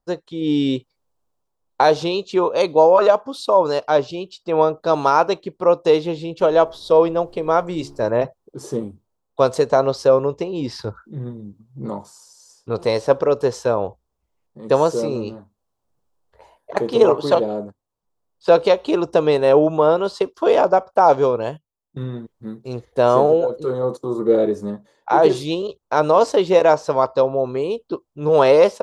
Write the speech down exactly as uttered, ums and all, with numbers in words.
que a gente é igual olhar para o sol, né? A gente tem uma camada que protege a gente olhar para o sol e não queimar a vista, né? Sim. Quando você tá no céu, não tem isso. Hum, nossa. Não tem essa proteção. É então, insano, assim, né? é aquilo. Só, só que é aquilo também, né? O humano sempre foi adaptável, né? Uhum. Então, adaptou em outros lugares, né? A, gente, a nossa geração até o momento não é essa